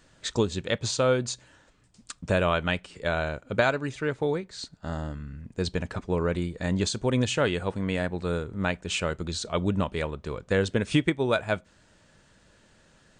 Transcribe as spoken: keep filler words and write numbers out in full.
exclusive episodes that I make uh, about every three or four weeks. Um, there's been a couple already, and you're supporting the show. You're helping me able to make the show because I would not be able to do it. There's been a few people that have